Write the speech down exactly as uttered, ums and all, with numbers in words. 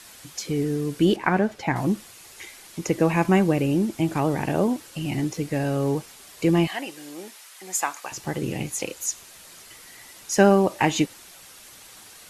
to be out of town and to go have my wedding in Colorado and to go do my honeymoon in the southwest part of the United States. So as you